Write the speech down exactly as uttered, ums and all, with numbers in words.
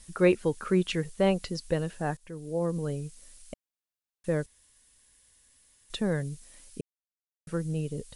The grateful creature thanked his benefactor warmly and fair turn if ever needed.